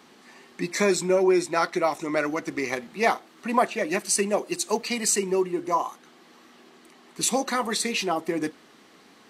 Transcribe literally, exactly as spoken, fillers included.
Because no is knock it off no matter what the behavior. Yeah, pretty much, yeah, you have to say no. It's okay to say no to your dog. This whole conversation out there that